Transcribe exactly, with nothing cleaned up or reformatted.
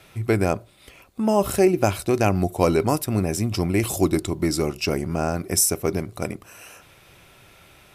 بدم. ما خیلی وقتا در مکالماتمون از این جمله خودتو بذار جای من استفاده میکنیم.